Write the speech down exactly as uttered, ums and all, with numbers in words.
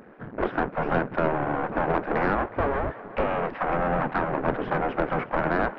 Està parlat del Montenegro i estem en un total de quatre-cents metres quadrats